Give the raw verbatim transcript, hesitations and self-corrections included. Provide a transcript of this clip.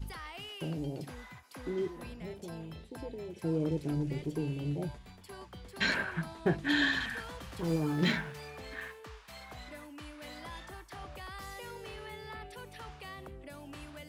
어, 수시로 저희 애를 많이 먹이고 있는데 어,